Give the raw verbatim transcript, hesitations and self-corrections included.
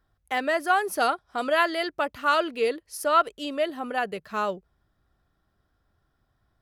Amazon सँ हमरा लेल पठाओल गेल सब ईमेल हमरा देखाउ।